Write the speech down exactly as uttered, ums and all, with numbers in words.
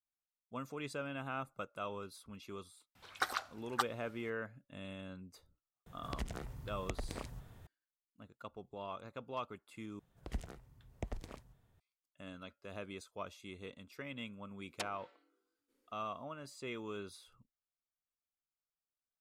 one forty-seven and a half, but that was when she was a little bit heavier, and um, that was like a couple block, like a block or two. And like the heaviest squat she hit in training one week out, uh, I want to say it was